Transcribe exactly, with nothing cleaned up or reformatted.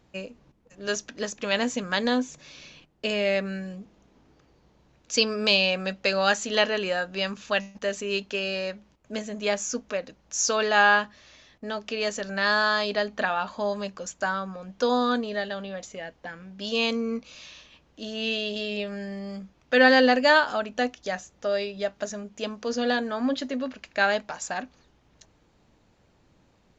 eh, los- las primeras semanas, em, sí me, me pegó así la realidad bien fuerte, así de que me sentía súper sola, no quería hacer nada, ir al trabajo me costaba un montón, ir a la universidad también. Y, mm, pero a la larga, ahorita que ya estoy, ya pasé un tiempo sola, no mucho tiempo porque acaba de pasar,